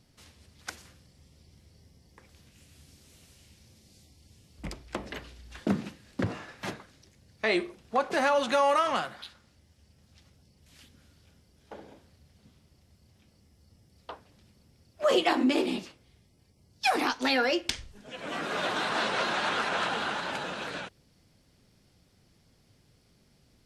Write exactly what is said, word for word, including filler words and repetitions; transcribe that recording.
Hey, what the hell's going on? Wait a minute. You're not Larry.